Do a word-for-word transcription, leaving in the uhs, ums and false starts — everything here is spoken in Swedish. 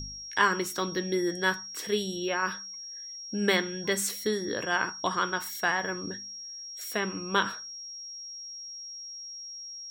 Aniston Demina trea, Mendes fyra och Hanna Färm femma.